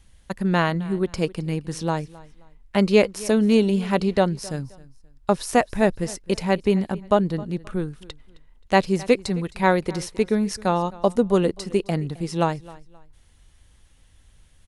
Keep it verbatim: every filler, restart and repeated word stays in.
like a man who would take a neighbor's life, and yet so nearly had he done so. Of set purpose it had been abundantly proved that his victim would carry the disfiguring scar of the bullet to the end of his life.